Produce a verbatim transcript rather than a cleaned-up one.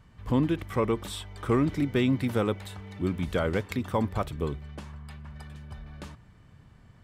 Pundit products currently being developed will be directly compatible